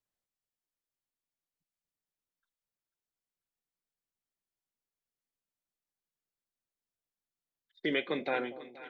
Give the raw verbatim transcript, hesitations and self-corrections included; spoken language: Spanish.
Sí me contaron.